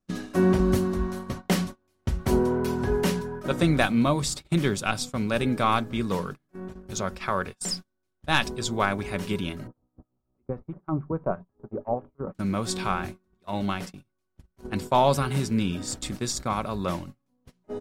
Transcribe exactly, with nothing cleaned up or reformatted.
The thing that most hinders us from letting God be Lord is our cowardice. That is why we have Gideon, because he comes with us to the altar of the Most High, the Almighty, and falls on his knees to this God alone.